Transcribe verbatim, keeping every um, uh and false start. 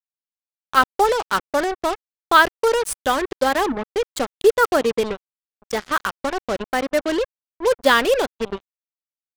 ଆପଣ ଆପଣଙ୍କ parkour stunt ଦ୍ୱାରା ମୋତେ ଚକିତ କରିଦେଲେ, ଯାହା ଆପଣ କରିପାରିବେ ବୋଲି ମୁଁ ଜାଣି ନଥିଲି।